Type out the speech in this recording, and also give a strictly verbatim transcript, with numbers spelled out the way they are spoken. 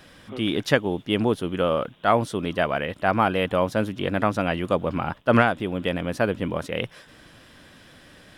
ဒီအချက်ကိုပြင်ဖို့ဆိုပြီးတော့တောင်းဆိုနေကြပါတယ်ဒါမှလည်းဒေါအောင်ဆန်းစုကြည်၂၀၁၅ရွေးကောက်ပွဲမှာသမ္မတအဖြစ်ဝင်ပြိုင်နိုင်မယ်စသဖြင့်ပေါ့ဆရာ